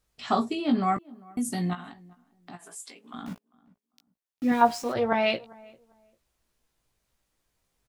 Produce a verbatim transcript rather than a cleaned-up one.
healthy and normalized and not as a stigma. You're absolutely right.